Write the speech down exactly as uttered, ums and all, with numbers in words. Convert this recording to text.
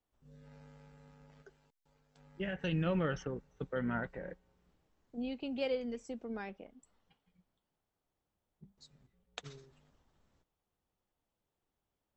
Yes, I know Mirasol supermarket. You can get it in the supermarket.